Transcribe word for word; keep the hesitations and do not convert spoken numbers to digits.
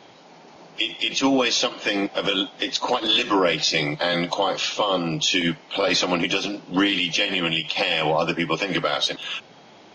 it, it's always something of a, it's quite liberating and quite fun to play someone who doesn't really genuinely care what other people think about him.